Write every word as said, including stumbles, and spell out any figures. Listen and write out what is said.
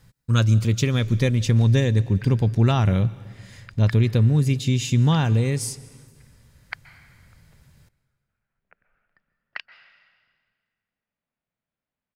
una dintre cele mai puternice modele de cultură populară, datorită muzicii și mai ales